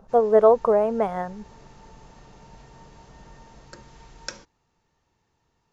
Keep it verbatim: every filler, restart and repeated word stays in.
The Little Gray Man.